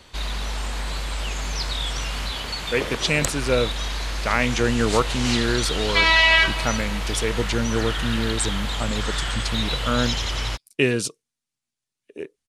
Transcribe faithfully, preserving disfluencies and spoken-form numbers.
Right? The chances of dying during your working years or becoming disabled during your working years and unable to continue to earn is